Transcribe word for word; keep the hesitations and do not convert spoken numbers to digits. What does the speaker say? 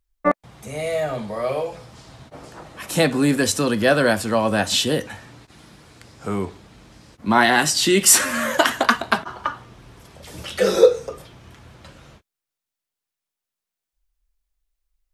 Damn, bro. I can't believe they're still together after all that shit. Who? My ass cheeks?